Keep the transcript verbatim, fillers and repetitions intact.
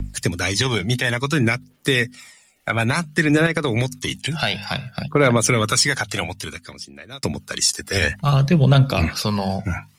くても大丈夫みたいなことになって、まあなってるんじゃないかと思っている。はいはいはい。これはまあそれは私が勝手に思ってるだけかもしれないなと思ったりしてて。ああ、でもなんか、その、うん、